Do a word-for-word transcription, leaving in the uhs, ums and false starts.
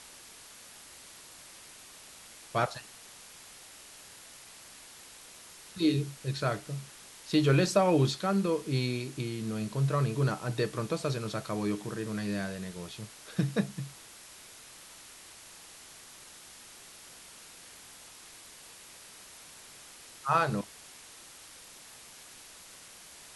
Parce, sí, exacto. Sí, yo le estaba buscando y, y no he encontrado ninguna. Ah, de pronto hasta se nos acabó de ocurrir una idea de negocio. Ah, no.